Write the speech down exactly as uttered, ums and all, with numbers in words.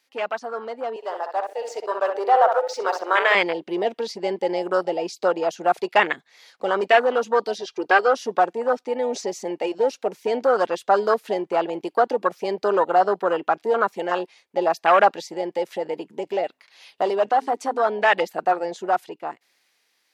que ha pasado media vida en la cárcel, se convertirá la próxima semana en el primer presidente negro de la historia surafricana. Con la mitad de los votos escrutados, su partido obtiene un sesenta y dos por ciento de respaldo frente al veinticuatro por ciento logrado por el Partido Nacional del hasta ahora presidente Frederick de Klerk. La libertad ha echado a andar esta tarde en Sudáfrica.